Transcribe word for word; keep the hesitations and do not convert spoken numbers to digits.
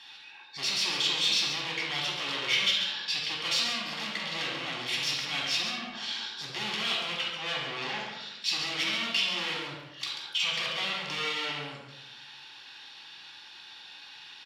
Et ça, c'est aussi, c'est bien documenté par la recherche, c'est que les personnes régulièrement avec physiquement actives, déjà à notre pouvoir voler, c'est des gens qui euh, sont capables de